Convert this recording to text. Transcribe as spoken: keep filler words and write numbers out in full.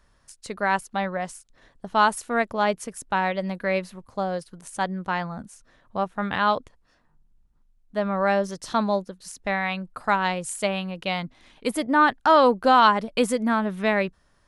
to grasp my wrist. The phosphoric lights expired and the graves were closed with a sudden violence, while from out them arose a tumult of despairing cries, saying again, "Is it not, oh God, is it not a very